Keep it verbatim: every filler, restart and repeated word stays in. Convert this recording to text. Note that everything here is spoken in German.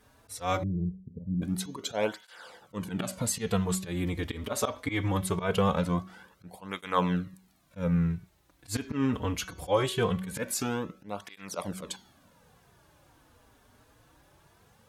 sagen, werden zugeteilt. Und wenn das passiert, dann muss derjenige dem das abgeben und so weiter. Also im Grunde genommen ähm, Sitten und Gebräuche und Gesetze, nach denen Sachen verteilt.